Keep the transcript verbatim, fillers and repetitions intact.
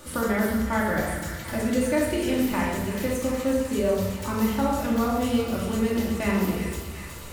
for American Progress, as we discuss the impact of the fiscal cliff deal on the health and well-being of women and families.